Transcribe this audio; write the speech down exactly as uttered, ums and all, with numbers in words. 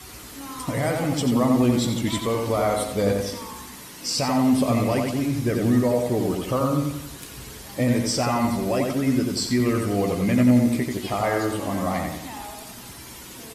There has been some rumbling since we spoke last that sounds unlikely that Rudolph will return, and it sounds likely that the Steelers will at a minimum kick the tires on Ryan.